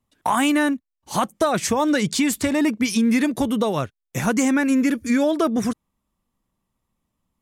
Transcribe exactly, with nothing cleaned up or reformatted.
Aynen. Hatta şu anda iki yüz T L'lik bir indirim kodu da var. E hadi hemen indirip üye ol da bu fırsatı